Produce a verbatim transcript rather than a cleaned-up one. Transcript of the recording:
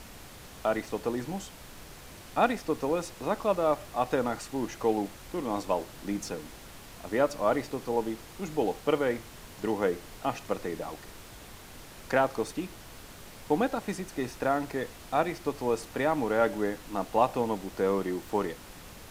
Aristotelizmus. Aristoteles zakladá v Aténach svoju školu, ktorú nazval Lyceum. A viac o Aristotelovi už bolo v prvej, druhej a štvrtej dávke. V krátkosti, po metafyzickej stránke Aristoteles priamo reaguje na Platónovú teóriu foriem.